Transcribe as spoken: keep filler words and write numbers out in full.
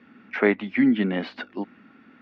trade unionist